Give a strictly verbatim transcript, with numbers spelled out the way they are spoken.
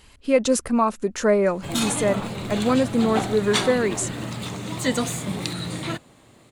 He had just come off the trail, he said, at one of the North River ferries.